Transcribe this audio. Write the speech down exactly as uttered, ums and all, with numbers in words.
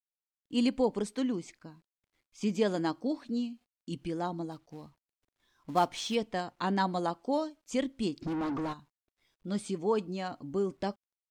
или попросту Люська, сидела на кухне и пила молоко. Вообще-то она молоко терпеть не могла, но сегодня был такой